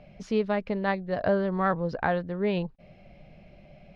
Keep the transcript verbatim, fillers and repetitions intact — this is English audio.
See if I can knock the other marbles out of the ring.